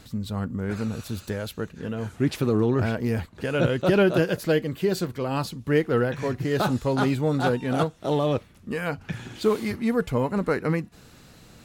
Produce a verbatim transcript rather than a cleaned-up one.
aren't moving. It's just desperate, you know. Reach for the rollers. Uh, yeah, get it out. Get out. It's like in case of glass, break the record case and pull these ones out, you know. I love it. Yeah. So you, you were talking about, I mean,